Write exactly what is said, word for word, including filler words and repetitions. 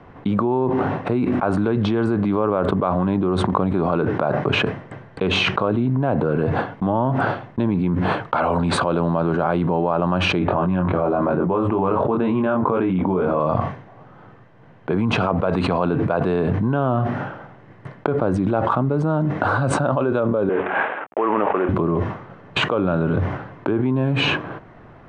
ایگو هی از لای جرز دیوار بر تو بهونه‌ای درست میکنه که حالت بد باشه. اشکالی نداره، ما نمیگیم قرار نیست حالم اومد باشه ای بابا الان من شیطانی هم که حالم بده. باز دوباره خود اینم کار ایگوه ها. ببین چقدر بده که حالت بده. نه بپذیر، لبخند بزن، اصلا حالت هم بده، قربون خودت برو، اشکال نداره. ببینش،